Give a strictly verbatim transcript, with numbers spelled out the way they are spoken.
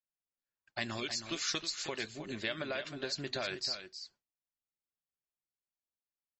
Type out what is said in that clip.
Ein Holzgriff schützt vor der guten Wärmeleitung des Metalls.